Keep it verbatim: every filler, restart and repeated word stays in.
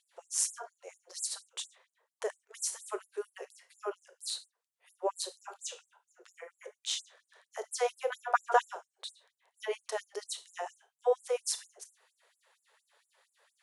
but suddenly understood that Mister Fortunate Fulton, who was a doctor and very rich, had taken her by the hand and intended to bear all the expense.